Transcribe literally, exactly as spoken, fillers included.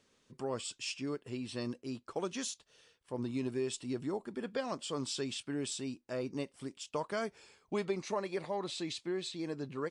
Bryce Stewart, he's an ecologist from the University of York. A bit of balance on Seaspiracy, a Netflix doco. We've been trying to get hold of Seaspiracy into the direct